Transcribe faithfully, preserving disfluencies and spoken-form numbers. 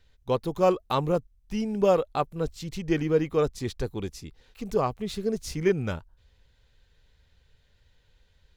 গতকাল আমরা তিনবার আপনার চিঠি ডেলিভারি করার চেষ্টা করেছি, কিন্তু আপনি সেখানে ছিলেন না।